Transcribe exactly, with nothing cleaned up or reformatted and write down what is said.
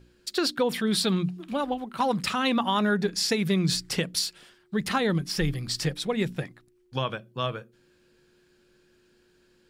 Let's just go through some, well, what we'll call them time-honored savings tips, retirement savings tips. What do you think? Love it. Love it.